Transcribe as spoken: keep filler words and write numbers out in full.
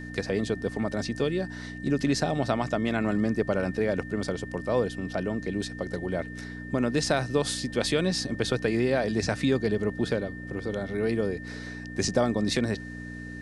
que se habían hecho de forma transitoria, y lo utilizábamos además también anualmente para la entrega de los premios a los exportadores, un salón que luce espectacular. Bueno, de esas dos situaciones empezó esta idea, el desafío que le propuse a la profesora Ribeiro de, de si estaba en condiciones de